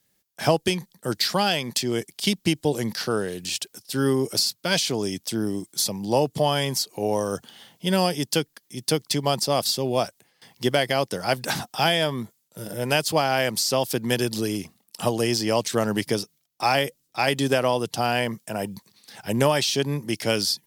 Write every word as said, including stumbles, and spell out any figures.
helping or trying to keep people encouraged through, especially through some low points, or, you know what, you took, you took two months off. So what? Get back out there. I've, I am, and that's why I am self-admittedly a lazy ultra runner, because I, I do that all the time. And I, I know I shouldn't, because